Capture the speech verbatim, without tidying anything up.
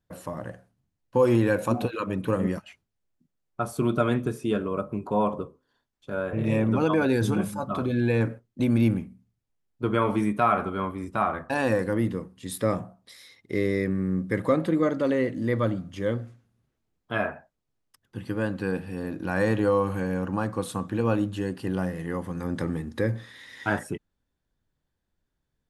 a fare. Poi il fatto dell'avventura mi piace. Assolutamente sì, allora concordo. Eh, Cioè, ma dobbiamo dobbiamo vedere solo il fatto visitare, delle... Dimmi, dimmi. dobbiamo visitare, dobbiamo visitare. Eh, capito, ci sta. Ehm, per quanto riguarda le, le valigie, Eh, perché ovviamente eh, l'aereo eh, ormai costano più le valigie che l'aereo, fondamentalmente. eh sì.